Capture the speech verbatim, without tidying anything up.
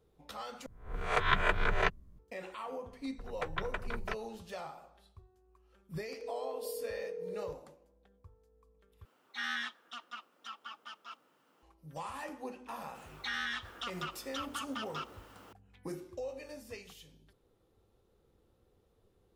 contract, and our people are working those jobs. They all said no. Why would I intend to work with organizations